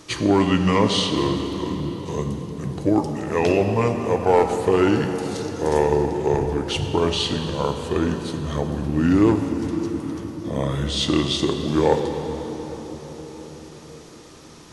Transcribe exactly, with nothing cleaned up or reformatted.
Trustworthiness, uh, an important element of our faith, uh, of expressing our faith in how we live. Uh, he says that we ought